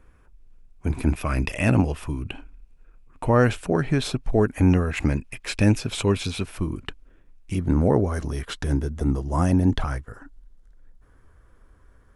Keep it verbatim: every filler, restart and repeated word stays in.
When confined to animal food, requires for his support and nourishment extensive sources of food, even more widely extended than the lion and tiger.